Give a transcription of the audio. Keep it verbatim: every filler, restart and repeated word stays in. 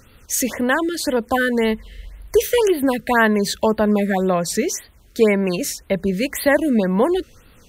Συχνά μας ρωτάνε «Τι θέλεις να κάνεις όταν μεγαλώσεις?» και εμείς, επειδή ξέρουμε μόνο